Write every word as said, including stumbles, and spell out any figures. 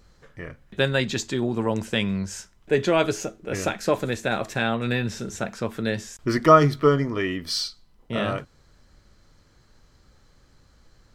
Yeah. Then they just do all the wrong things. They drive a, a yeah. saxophonist out of town, an innocent saxophonist. There's a guy who's burning leaves. Yeah. Uh,